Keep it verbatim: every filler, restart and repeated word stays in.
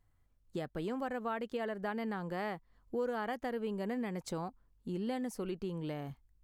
எப்பயும் வர்ற வாடிக்கையாளர் தானே நாங்க, ஒரு அறை தருவீங்கன்னு நினைச்சோம், இல்லன்னு சொல்லிட்டீங்களே.